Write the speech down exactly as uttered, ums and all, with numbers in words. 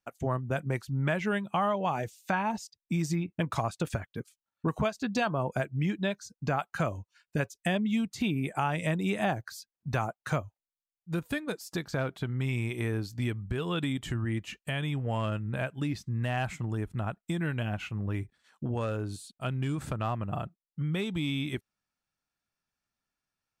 platform that makes measuring R O I fast, easy, and cost-effective. Request a demo at Mutinex dot co. That's M U T I N E X dot co. The thing that sticks out to me is the ability to reach anyone, at least nationally, if not internationally, was a new phenomenon. Maybe if